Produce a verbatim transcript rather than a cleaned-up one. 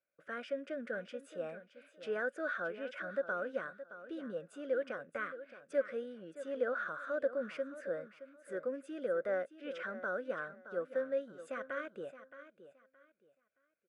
发生症状之前，只要做好日常的保养，避免肌瘤长大，就可以与肌瘤好好的共生存。子宫肌瘤的日常保养有分为以下八点。